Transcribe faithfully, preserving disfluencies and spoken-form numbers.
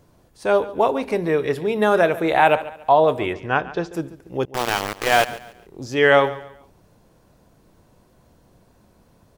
So what we can do is we know that if we add up all of these, not just the, with one hour, we add zero,